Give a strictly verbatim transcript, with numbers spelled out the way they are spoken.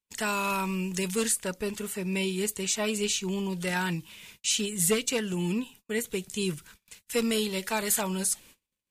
de vârstă pentru femei este șaizeci și unu de ani și zece luni, respectiv femeile care s-au născut